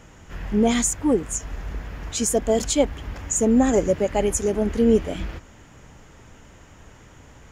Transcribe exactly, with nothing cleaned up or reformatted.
ne asculți și să percepi semnalele pe care ți le vom trimite.